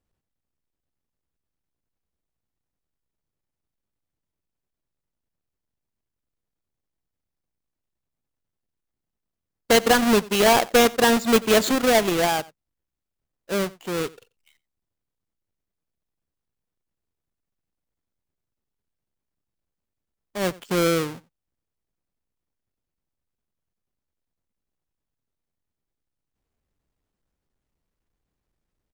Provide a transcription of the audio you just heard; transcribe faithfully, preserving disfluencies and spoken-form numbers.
Te transmitía, te transmitía su realidad. Ok. Ok.